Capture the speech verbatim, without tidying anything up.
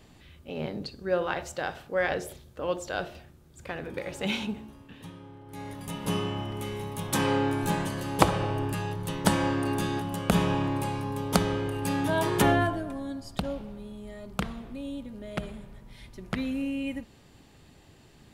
and real life stuff, whereas the old stuff is kind of embarrassing.